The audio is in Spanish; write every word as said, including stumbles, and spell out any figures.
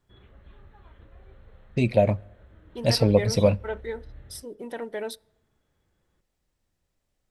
Sí, claro, eso es lo Interrumpieron sus principal. propios, sí, interrumpieron